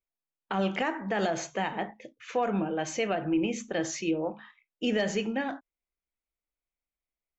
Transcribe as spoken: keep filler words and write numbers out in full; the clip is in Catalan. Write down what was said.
El cap de l'Estat forma la seva administració i designa